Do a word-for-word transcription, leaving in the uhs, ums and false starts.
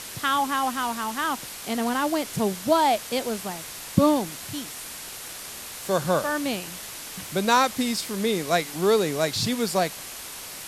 how, how, how, how, how. And then when I went to what, it was like, boom, peace. For her. For me. But not peace for me. Like, really, like, she was like,